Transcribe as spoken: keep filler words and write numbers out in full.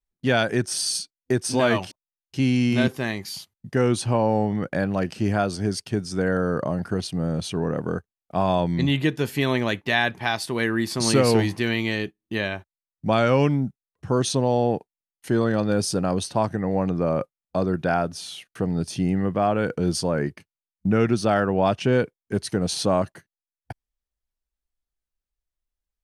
Yeah, it's it's no. like he no thanks goes home and like he has his kids there on Christmas or whatever. Um, and you get the feeling like dad passed away recently, so, so he's doing it. Yeah. My own personal feeling on this, and I was talking to one of the other dads from the team about it, is like no desire to watch it. It's gonna suck.